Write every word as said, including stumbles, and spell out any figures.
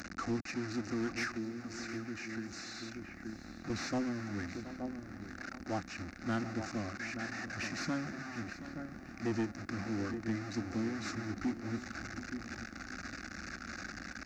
cultures of the ritual through the streets, the summer wind, watching Madame Defarge as she silently knitted the heroic names of those whom the people had